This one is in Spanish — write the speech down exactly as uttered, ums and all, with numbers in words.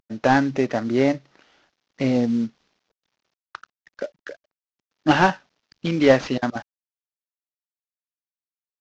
cantante también. Eh, ajá, India se llama.